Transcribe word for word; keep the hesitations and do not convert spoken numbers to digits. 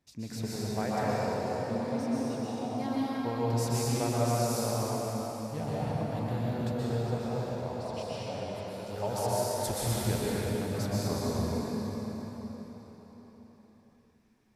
Ich nick so weiter. Ja. Deswegen war das ja, am Ende eine gute Sache rauszuführen.